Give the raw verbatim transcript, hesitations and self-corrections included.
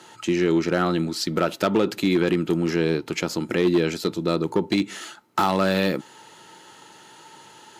čiže už reálne musí brať tabletky, verím tomu, že to časom prejde a že sa to dá dokopy, ale